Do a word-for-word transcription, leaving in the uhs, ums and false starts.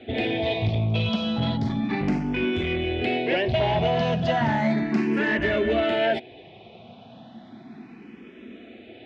Grandfather died, father was